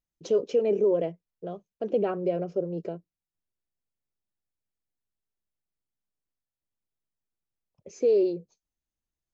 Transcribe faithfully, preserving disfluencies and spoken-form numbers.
C'è c'è un errore, no? Quante gambe ha una formica? Sei.